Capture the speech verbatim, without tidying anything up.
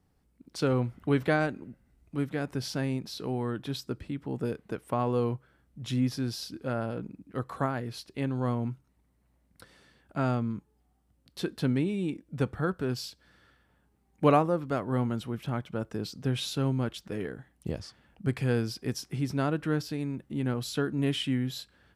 So we've got we've got the saints, or just the people that that follow Jesus uh, or Christ in Rome. Um, to to me, the purpose. What I love about Romans, we've talked about this. There's so much there. Yes. Because it's he's not addressing, you know, certain issues